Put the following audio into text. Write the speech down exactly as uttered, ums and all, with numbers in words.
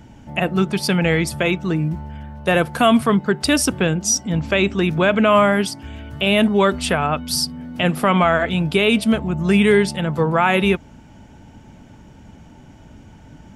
at Luther Seminary's Faith Lead that have come from participants in Faith Lead webinars and workshops, and from our engagement with leaders in a variety of